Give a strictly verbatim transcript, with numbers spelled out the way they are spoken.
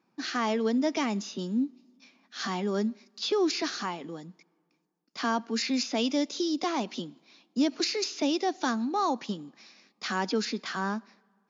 海伦的感情，海伦就是海伦，她不是谁的替代品，也不是谁的仿冒品，她就是她，